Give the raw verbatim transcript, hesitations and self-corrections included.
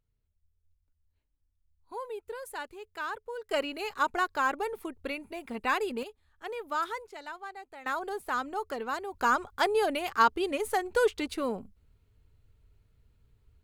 હું મિત્રો સાથે કારપૂલ કરીને આપણા કાર્બન ફૂટપ્રિન્ટને ઘટાડીને અને વાહન ચલાવવાના તણાવનો સામનો કરવાનું કામ અન્યોને આપીને સંતુષ્ટ છું.